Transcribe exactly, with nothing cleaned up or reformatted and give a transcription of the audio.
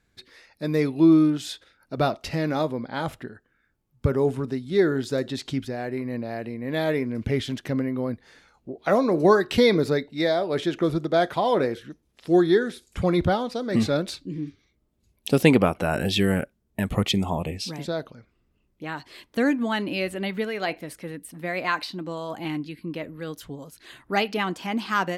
and they lose about ten of them after. But over the years, that just keeps adding and adding and adding, and patients coming and going, well, I don't know where it came. It's like, yeah, let's just go through the back holidays. Four years, twenty pounds, that makes mm-hmm. sense. Mm-hmm. So think about that as you're approaching the holidays. Right. Exactly. Yeah. Third one is, and I really like this because it's very actionable and you can get real tools. Write down ten habits